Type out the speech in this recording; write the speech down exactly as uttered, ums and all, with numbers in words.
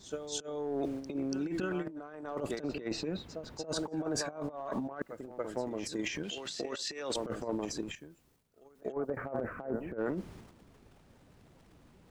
So, so in literally nine out of ten cases, SaaS companies have uh, marketing performance issues or sales performance issues, or they have a high churn,